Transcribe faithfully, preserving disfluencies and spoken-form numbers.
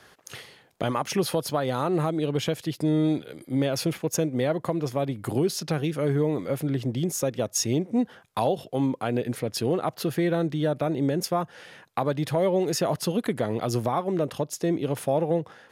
Beim Abschluss vor zwei Jahren haben Ihre Beschäftigten mehr als fünf Prozent mehr bekommen. Das war die größte Tariferhöhung im öffentlichen Dienst seit Jahrzehnten, auch um eine Inflation abzufedern, die ja dann immens war. Aber die Teuerung ist ja auch zurückgegangen. Also warum dann trotzdem Ihre Forderung,